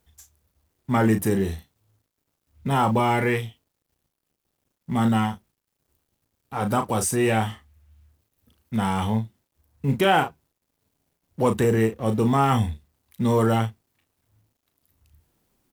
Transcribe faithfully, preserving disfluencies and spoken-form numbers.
malitere na-agbagharị mana adakwasị ya n'ahụ. Nke a kpọtere ọdụm ahụ n'ụra